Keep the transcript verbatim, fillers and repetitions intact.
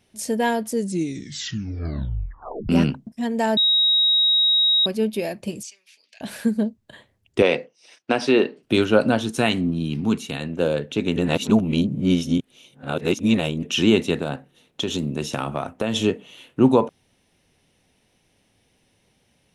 吃到自己喜欢，然后嗯。看到我就觉得挺幸福的。对，那是比如说那是在你目前的这个人生你你呃的未来职业阶段，这是你的想法。但是如果